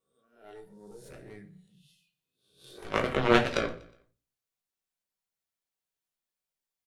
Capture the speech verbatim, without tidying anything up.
يعني